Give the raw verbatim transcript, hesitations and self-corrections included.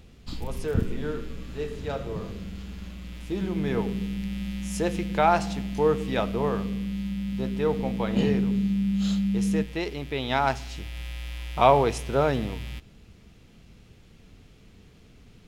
vou servir de fiador. Filho meu, se ficaste por fiador de teu companheiro, e se te empenhaste ao estranho,